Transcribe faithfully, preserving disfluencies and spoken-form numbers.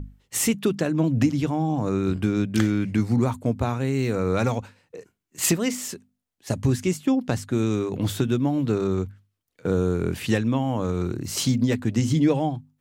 C'est totalement délirant euh, de, de, de vouloir comparer. Euh, alors, c'est vrai, ça pose question parce qu'on se demande euh, finalement euh, s'il n'y a que des ignorants